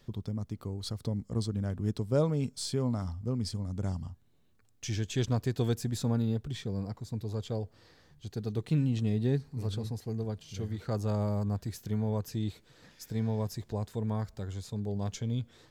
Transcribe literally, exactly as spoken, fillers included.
Touto tematikou sa v tom rozhodne nájdu. Je to veľmi silná, veľmi silná dráma. Čiže tiež na tieto veci by som ani neprišiel, len ako som to začal, že teda do kin nič nejde. Mm-hmm. Začal som sledovať, čo yeah. vychádza na tých streamovacích, streamovacích platformách, takže som bol nadšený.